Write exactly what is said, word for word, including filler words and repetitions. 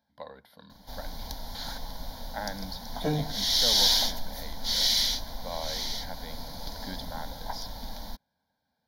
borrowed from French. And you can show off good behaviour by having good manners.